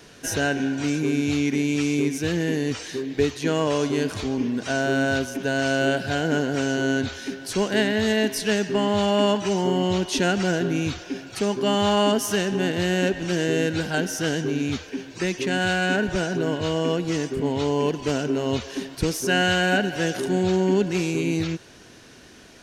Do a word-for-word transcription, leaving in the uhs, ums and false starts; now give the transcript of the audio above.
سل میریزه به جای خون از دهن، تو عطر باغ و چمنی، تو قاسم ابن الحسنی، به کربلای پر بلا تو سرو خونین.